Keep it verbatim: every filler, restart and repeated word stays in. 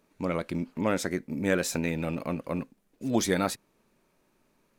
monellakin, monessakin mielessä niin on, on, on uusien asioiden